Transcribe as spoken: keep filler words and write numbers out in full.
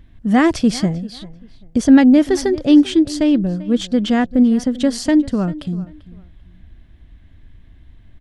That, he says, is a magnificent ancient saber which the Japanese have just sent to our king.